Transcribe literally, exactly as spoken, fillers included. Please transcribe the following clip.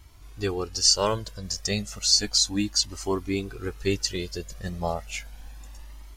They were disarmed and detained for six weeks before being repatriated in March.